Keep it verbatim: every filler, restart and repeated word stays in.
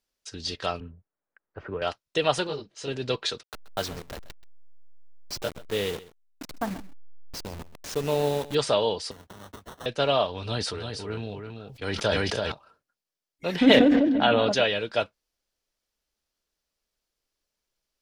する時間がすごいあって、まあそれこそ、それで読書とか始めたりしたので、その良さをそのやれたら、お、何それ、俺も俺もやりたいやりたい。ので、あの、じゃあやるかっ